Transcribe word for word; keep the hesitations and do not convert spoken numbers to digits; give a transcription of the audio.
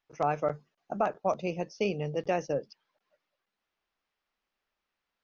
driver about what he had seen in the desert.